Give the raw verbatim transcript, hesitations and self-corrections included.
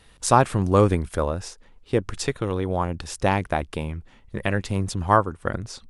Aside from loathing Phyllis, he had particularly wanted to stag that game and entertain some Harvard friends.